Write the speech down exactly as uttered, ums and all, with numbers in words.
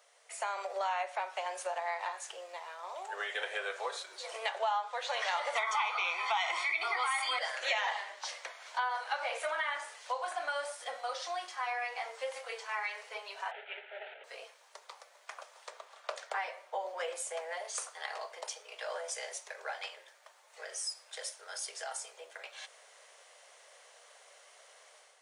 some live from fans that are asking now. Are we going to hear their voices? No, well, unfortunately, no, because they're typing, but you're going to hear we'll live. Yeah. Um, okay, someone asked, what was the most emotionally tiring and physically tiring thing you had to do for the movie? I always say this, and I will continue to always say this, but running was just the most exhausting thing for me.